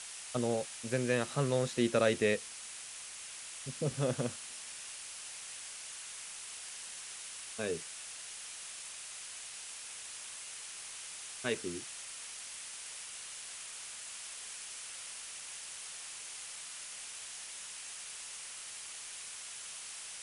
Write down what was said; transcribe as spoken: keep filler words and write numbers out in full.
あの、全然反論していただいて。はい。ナイフ。